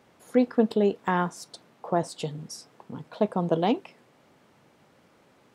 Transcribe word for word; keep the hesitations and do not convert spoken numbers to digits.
frequently asked questions. I click on the link